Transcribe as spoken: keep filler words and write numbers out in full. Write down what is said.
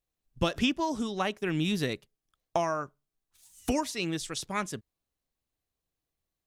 But people who like their music are forcing this responsibility.